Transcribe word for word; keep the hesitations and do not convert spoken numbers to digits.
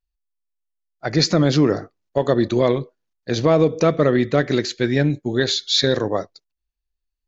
Aquesta mesura, poc habitual, es va adoptar per evitar que l'expedient pogués ser robat.